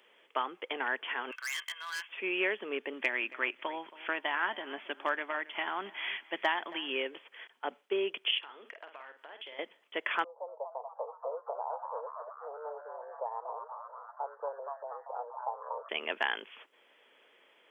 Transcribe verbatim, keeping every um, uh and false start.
bump in our town grant in the last few years, and we've been very grateful for that and the support of our town. But that leaves a big chunk of our budget to come from different places, in our case, mainly being damage and donations and fundraising events.